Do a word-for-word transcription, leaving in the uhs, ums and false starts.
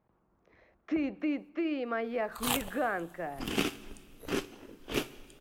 Ты, ты, ты, моя хулиганка!